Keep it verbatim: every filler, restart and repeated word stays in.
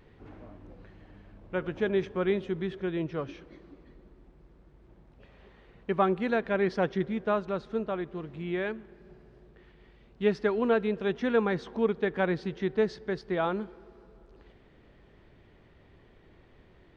Preacucernici părinți, iubiți credincioși, Evanghelia care s-a citit azi la Sfânta Liturghie este una dintre cele mai scurte care se citesc peste an